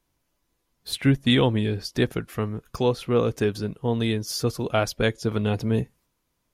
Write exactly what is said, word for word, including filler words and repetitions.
Struthiomias differed from close relatives only in subtle aspects of anatomy.